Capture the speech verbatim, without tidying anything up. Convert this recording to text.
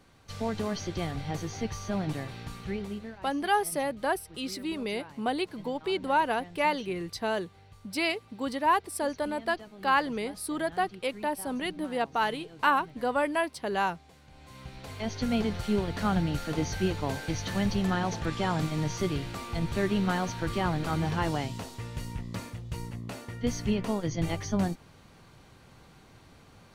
four-door sedan has a six-cylinder, three liter पंद्रह सौ दस ईस्वी में मलिक गोपी द्वारा कयल गेल छल, जे गुजरात सल्तनतक कालमे सूरतक एकटा समृद्ध व्यापारी आ गवर्नर छलाह। Estimated fuel economy for this vehicle is twenty miles per gallon in the city and thirty miles per gallon on the highway. This vehicle is in excellent